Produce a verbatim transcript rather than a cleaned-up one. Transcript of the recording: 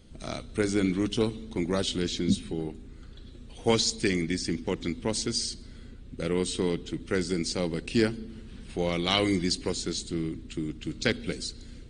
Uh, President Ruto, congratulations for hosting this important process, but also to President Salva Kiir for allowing this process to, to, to take place.